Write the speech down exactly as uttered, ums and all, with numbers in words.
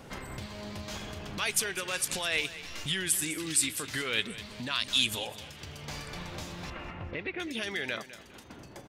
My turn to let's play use the Uzi for good, not evil. Maybe come behind me or no?